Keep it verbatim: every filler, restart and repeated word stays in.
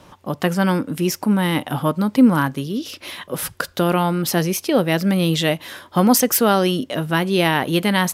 o tzv. Výskume hodnoty mladých, v ktorom sa zistilo viac menej, že homosexuáli vadia jedenásť